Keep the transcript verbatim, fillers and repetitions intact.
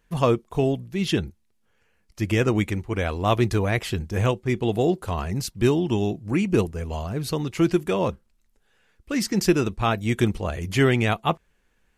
hope called Vision. Together we can put our love into action to help people of all kinds build or rebuild their lives on the truth of God. Please consider the part you can play during our up